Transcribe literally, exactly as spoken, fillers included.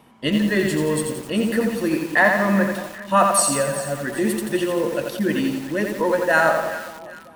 Individuals with incomplete achromatopsia have reduced visual acuity with or without